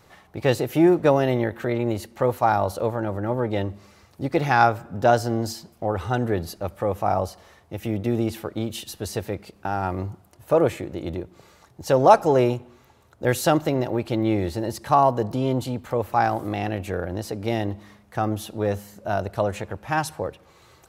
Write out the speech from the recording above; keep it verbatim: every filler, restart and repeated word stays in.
Because if you go in and you're creating these profiles over and over and over again, you could have dozens or hundreds of profiles if you do these for each specific um, photo shoot that you do. And so luckily, there's something that we can use, and it's called the D N G Profile Manager. And this, again, comes with uh, the Color Checker Passport.